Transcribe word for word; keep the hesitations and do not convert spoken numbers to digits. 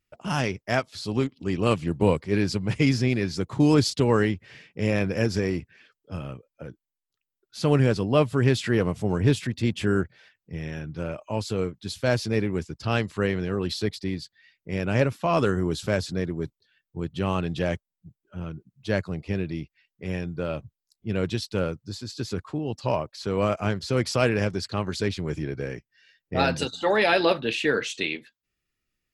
I absolutely love your book. It is amazing. It is the coolest story. And as a, uh, a someone who has a love for history, I'm a former history teacher, and uh, also just fascinated with the time frame in the early sixties. And I had a father who was fascinated with with John and Jack, uh, Jacqueline Kennedy. And, uh, you know, just uh, this is just a cool talk. So uh, I'm so excited to have this conversation with you today. And, uh, it's a story I love to share, Steve.